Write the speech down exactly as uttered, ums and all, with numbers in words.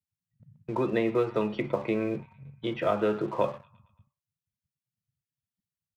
Good neighbors don't keep talking each other to court.